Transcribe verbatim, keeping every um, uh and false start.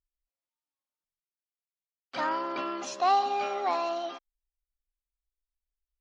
Don't stay away.